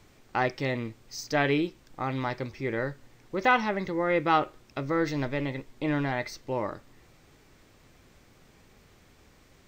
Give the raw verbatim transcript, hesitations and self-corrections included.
I can study on my computer without having to worry about a version of Internet Explorer.